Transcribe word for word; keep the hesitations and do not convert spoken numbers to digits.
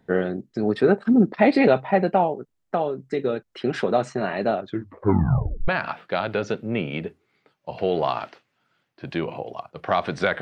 嗯，对，我觉得他们拍这个拍得到到这个挺手到擒来的，就是 math. God doesn't need a whole lot to do a whole lot. The prophet Zechariah